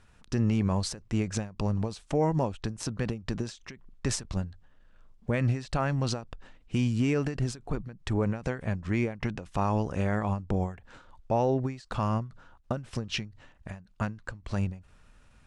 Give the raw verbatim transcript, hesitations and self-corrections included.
Danemo set the example and was foremost in submitting to this strict discipline. When his time was up, he yielded his equipment to another and re-entered the foul air on board, always calm, unflinching, and uncomplaining.